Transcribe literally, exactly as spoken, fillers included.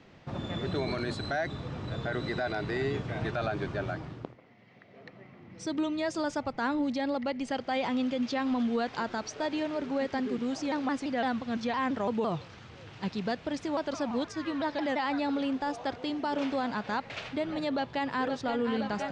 Itu memenuhi spek, baru kita nanti kita lanjutkan lagi. Sebelumnya Selasa petang, hujan lebat disertai angin kencang membuat atap Stadion Werguetan Kudus yang masih dalam pengerjaan roboh. Akibat peristiwa tersebut, sejumlah kendaraan yang melintas tertimpa runtuhan atap dan menyebabkan arus lalu lintas